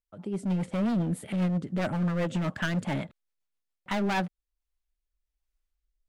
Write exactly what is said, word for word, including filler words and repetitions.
these new things and their own original content. I love